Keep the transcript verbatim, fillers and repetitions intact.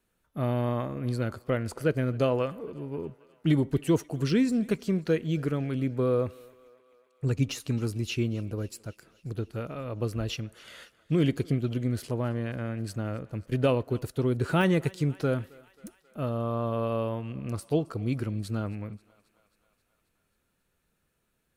не знаю, как правильно сказать, наверное, дало либо путевку в жизнь каким-то играм, либо логическим развлечениям, давайте так вот это обозначим. Ну или какими-то другими словами, не знаю, там придало какое-то второе дыхание каким-то настолкам, играм, не знаю, мы